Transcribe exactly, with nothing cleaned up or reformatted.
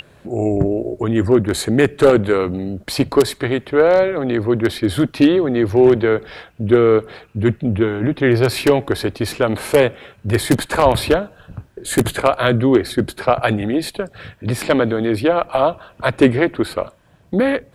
au, au niveau de ses méthodes euh, psychospirituelles, au niveau de ses outils, au niveau de, de, de, de l'utilisation que cet islam fait des substrats anciens, substrats hindous et substrats animistes. L'islam indonésien a intégré tout ça. Mais